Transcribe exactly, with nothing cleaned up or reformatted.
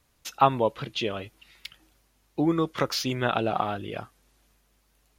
ambaŭ preĝejoj, unu proksime al la alia.